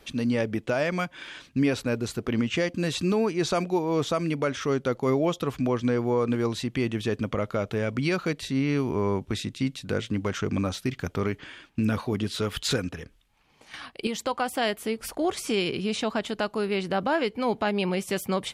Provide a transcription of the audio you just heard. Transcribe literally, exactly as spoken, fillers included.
необитаемо, местная достопримечательность. Ну и сам, сам небольшой такой остров, можно его на велосипеде взять на прокат и объехать, и э, посетить даже небольшой монастырь, который находится в центре. И что касается экскурсий, еще хочу такую вещь добавить, ну, помимо, естественно, общей